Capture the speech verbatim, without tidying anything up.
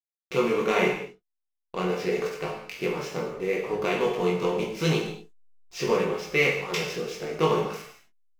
興味深いお話がいくつか聞けましたので、今回もポイントをみっつに絞りましてお話をしたいと思います。